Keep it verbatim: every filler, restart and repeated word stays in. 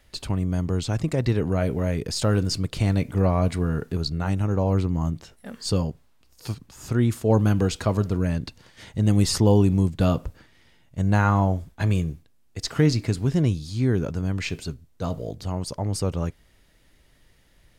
to twenty members. I think I did it right where I started in this mechanic garage where it was nine hundred dollars a month. Yep. So th- three, four members covered the rent. And then we slowly moved up. And now, I mean, it's crazy because within a year, the memberships have doubled. So I was almost up to like